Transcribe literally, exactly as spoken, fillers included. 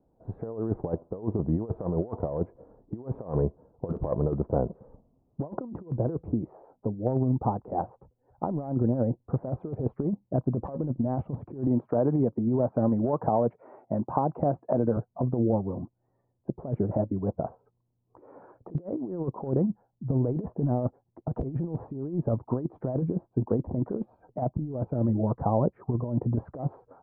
necessarily reflect those of the U S Army War College, U S Army, or Department of Defense. Welcome to A Better Peace, the War Room Podcast. I'm Ron Graneri, Professor of History at the Department of National Security and Strategy at the U S Army War College and podcast editor of the War Room. It's a pleasure to have you with us. Today we are recording the latest in our occasional series of great strategists and great thinkers at the U S Army War College. We're going to discuss